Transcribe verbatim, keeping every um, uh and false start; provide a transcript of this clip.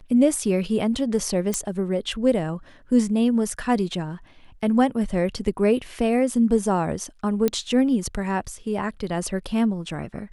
In this year he entered the service of a rich widow, whose name was Khadijah, and went with her to the great fairs and bazaars, on which journeys perhaps he acted as her camel driver.